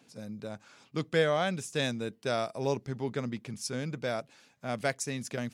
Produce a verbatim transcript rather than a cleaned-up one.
And uh, look, Bear, I understand that uh, a lot of people are going to be concerned about uh, vaccines going